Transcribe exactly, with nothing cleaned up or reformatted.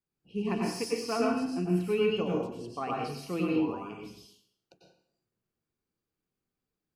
He had six sons and three daughters by his three wives.